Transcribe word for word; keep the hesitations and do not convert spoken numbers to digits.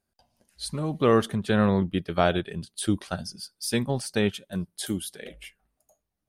Snowblowers can generally be divided into two classes: single-stage and two-stage.